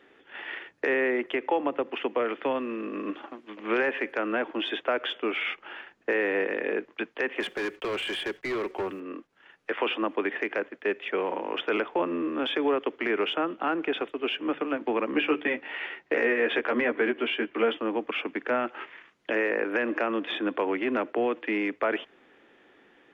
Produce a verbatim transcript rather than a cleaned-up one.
ε, και κόμματα που στο παρελθόν βρέθηκαν να έχουν στις τάξεις τους ε, τέτοιες περιπτώσεις επίορκων, εφόσον αποδειχθεί κάτι τέτοιο, στελεχών, σίγουρα το πλήρωσαν. Αν και σε αυτό το σημείο θέλω να υπογραμμίσω ότι ε, σε καμία περίπτωση, τουλάχιστον εγώ προσωπικά, ε, δεν κάνω τη συνεπαγωγή να πω ότι υπάρχει